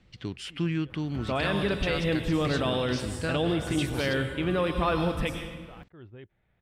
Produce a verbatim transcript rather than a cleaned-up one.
So I am going to pay him two hundred dollars. It only seems fair, even though he probably won't take